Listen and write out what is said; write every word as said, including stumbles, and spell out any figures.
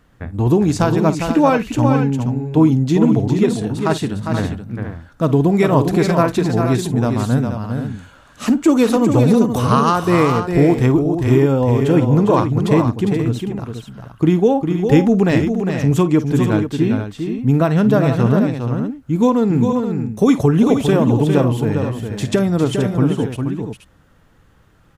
노동이사제가 필요할 정도인지는 모르겠어요. 사실은. 사실은. 네. 그러니까 노동계는 어떻게 생각할지 모르겠습니다만은 한쪽에서는 너무 과대보되어져 있는 것 같고 제 느낌은 그렇습니다. 그리고 대부분의 중소기업들이랄지 민간 현장에서는 이거는 거의 권리가 없어요. 노동자로서의 직장인으로서의 권리가 없어요.